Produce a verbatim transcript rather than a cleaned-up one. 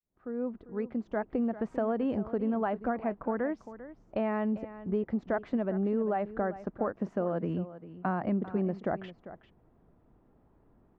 approved reconstructing the facility, including the lifeguard headquarters, and the construction of a new lifeguard support facility uh, in between the structures.